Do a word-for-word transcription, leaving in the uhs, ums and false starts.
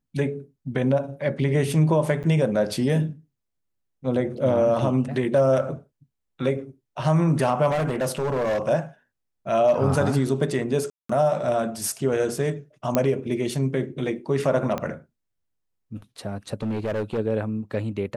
Like बिना application को affect नहीं करना चाहिए। लाइक हाँ हम ठीक है। डेटा, लाइक हम जहाँ पे हमारा डेटा स्टोर हो रहा होता है, अ, उन हाँ सारी हाँ। चीज़ों पे चेंजेस करना, अ, जिसकी वजह से हमारी एप्लीकेशन पे लाइक कोई फर्क ना पड़े। अच्छा अच्छा, तुम ये कह रहे हो कि अगर हम कहीं डेटा